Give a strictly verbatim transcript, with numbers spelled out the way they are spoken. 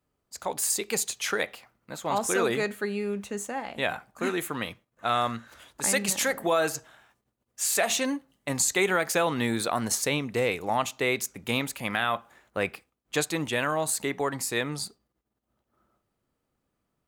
It's called Sickest Trick. This one's also clearly... Also good for you to say. Yeah, clearly for me. Um, the sickest trick was Session and Skater X L news on the same day. Launch dates, the games came out. Like, just in general, skateboarding sims...